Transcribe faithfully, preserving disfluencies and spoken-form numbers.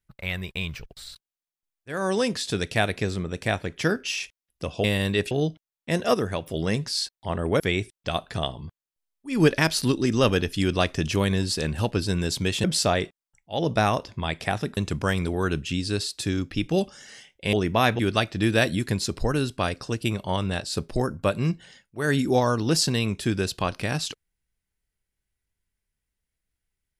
and the angels. There are links to the Catechism of the Catholic Church, the whole and if and other helpful links on our web faith dot com. We would absolutely love it if you would like to join us and help us in this mission. Website all about My Catholic and to bring the word of Jesus to people and Holy Bible. If you would like to do that, you can support us by clicking on that support button where you are listening to this podcast.